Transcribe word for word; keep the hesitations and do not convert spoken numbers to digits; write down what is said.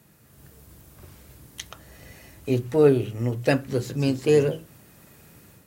E depois, no tempo da sementeira,